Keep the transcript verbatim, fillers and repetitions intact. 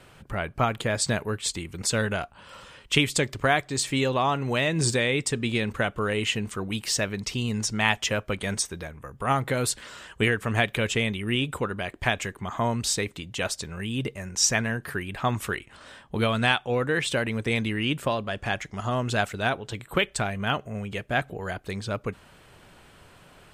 Pride Podcast Network, Steven Serta. Chiefs took the practice field on Wednesday to begin preparation for Week seventeen's matchup against the Denver Broncos. We heard from head coach Andy Reid, quarterback Patrick Mahomes, safety Justin Reid, and center Creed Humphrey. We'll go in that order, starting with Andy Reid, followed by Patrick Mahomes. After that, we'll take a quick timeout. When we get back, we'll wrap things up with